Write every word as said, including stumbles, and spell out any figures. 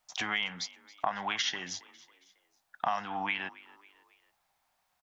dreams, on wishes, on will.